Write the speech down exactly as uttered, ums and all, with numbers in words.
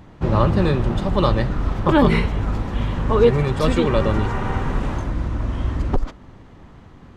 나한테는 좀 차분하네. 그러네. 어, 재민이는 쫙 죽을라더니.